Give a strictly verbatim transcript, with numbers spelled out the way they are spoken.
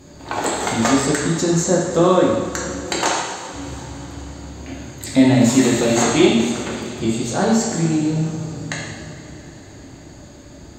This is a kitchen set toy. And I see the toy screen. This is ice cream.